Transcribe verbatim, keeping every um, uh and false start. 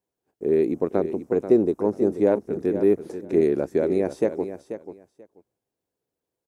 eh, y por tanto pretende concienciar, pretende que la ciudadanía sea